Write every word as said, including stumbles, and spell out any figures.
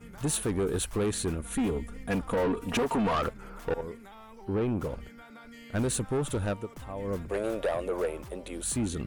This figure is placed in a field and called Jokumar or rain god, and is supposed to have the power of bringing down the rain in due season.